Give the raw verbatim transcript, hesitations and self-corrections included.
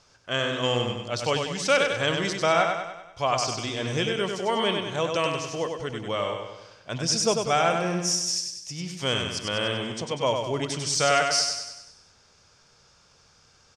And um, as far as you said it, Henry's back, possibly, and Hilliard and Foreman held down the fort pretty well. And this is a balanced defense, man. When you talk about forty-two sacks,